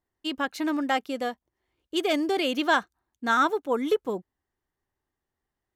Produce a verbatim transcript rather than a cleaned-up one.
ഈ ഭക്ഷണമുണ്ടാക്കിയത്? ഇതെന്തൊരു എരിവാ, നാവ് പൊള്ളിപ്പോകും.